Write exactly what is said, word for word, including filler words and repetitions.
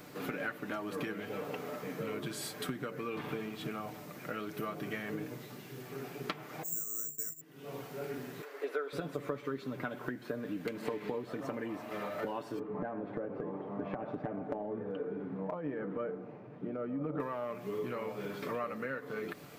for the effort that was given. You know, just tweak up a little things, you know, early throughout the game, and they were right there. Is there a sense of frustration that kind of creeps in that you've been so close in some of these losses down the stretch that the shots just haven't fallen? Oh yeah, but you know, you look around, you know, around America.